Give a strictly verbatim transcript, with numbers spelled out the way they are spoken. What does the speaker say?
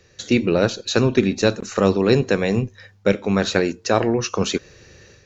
Els comestibles s'han utilitzat fraudulentament per comercialitzar-los com si...